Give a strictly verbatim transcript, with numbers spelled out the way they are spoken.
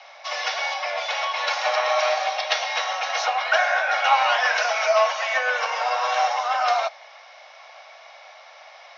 So man, I love you.